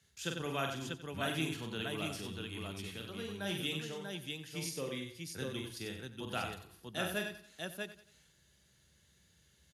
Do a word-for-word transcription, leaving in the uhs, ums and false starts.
przeprowadził, przeprowadził największą od drugiej wojny światowej, największą, największą w historii redukcję podatków. Efekt, efekt